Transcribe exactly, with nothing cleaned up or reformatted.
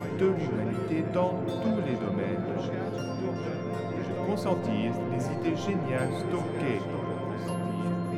de l'humanité dans tous les domaines. Consentir les idées géniales stockées dans